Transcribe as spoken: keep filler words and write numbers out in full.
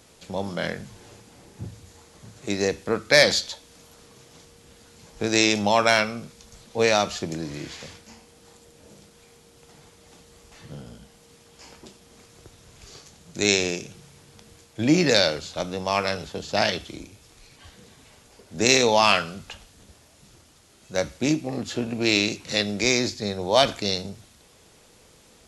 movement is a protest to the modern way of civilization. The leaders of the modern society, they want that people should be engaged in working